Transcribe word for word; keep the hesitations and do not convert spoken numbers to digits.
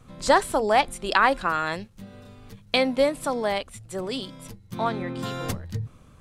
Just select the icon and then select Delete on your keyboard.